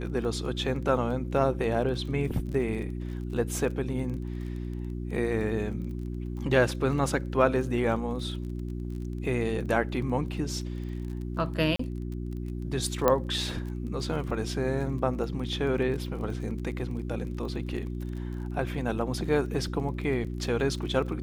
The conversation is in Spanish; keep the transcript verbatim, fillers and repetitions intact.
de los ochenta, noventa, de Aerosmith, de Led Zeppelin, eh, ya después más actuales, digamos, eh, The Arctic Monkeys, okay. The Strokes. No sé, me parecen bandas muy chéveres, me parece gente que es muy talentosa y que al final la música es como que chévere de escuchar porque